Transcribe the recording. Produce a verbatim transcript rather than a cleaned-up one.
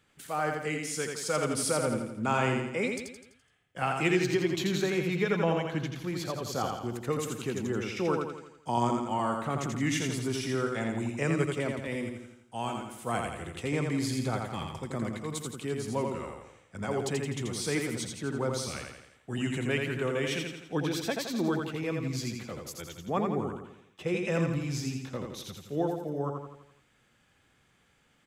five eight six, seven seven nine eight. Uh, it is Giving Tuesday. If you get a moment, could you please help us out with Coats for Kids? We are short on our contributions this year, and we end the campaign on Friday. Go to K M B Z dot com, click on the Coats for Kids logo, and that will take you to a safe and secured website where you can make your donation, or just text in the word K M B Z Coats. That's one word, K M B Z Coats, to four four